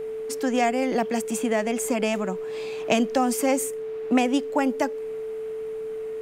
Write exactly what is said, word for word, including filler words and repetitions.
estudiar el, la plasticidad del cerebro. Entonces me di cuenta